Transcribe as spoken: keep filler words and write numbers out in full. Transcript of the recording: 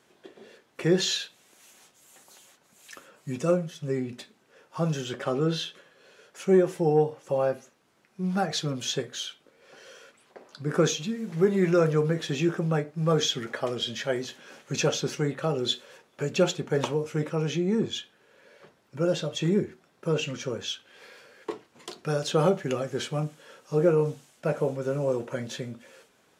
Kiss. You don't need hundreds of colours, three or four, five, maximum six. Because you, when you learn your mixes, you can make most of the colours and shades with just the three colours, but it just depends what three colours you use. But that's up to you, personal choice. But so I hope you like this one. I'll get on back on with an oil painting